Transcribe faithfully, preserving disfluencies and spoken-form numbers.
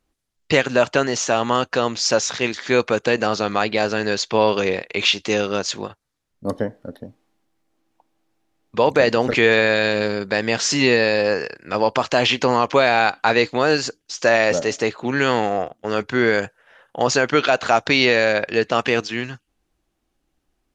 perdre leur temps nécessairement comme ça serait le cas peut-être dans un magasin de sport, et, etc. Tu vois. OK, OK. Bon, ben donc, euh, ben merci euh, de m'avoir partagé ton emploi à- avec moi. C'était, c'était, Ben, c'était cool, là. On, on a un peu, euh, on s'est un peu rattrapé euh, le temps perdu, là.